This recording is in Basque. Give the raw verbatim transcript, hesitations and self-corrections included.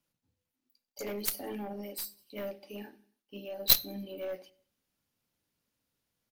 Telebistaren ordez iradokia gehiago zuen nire beti.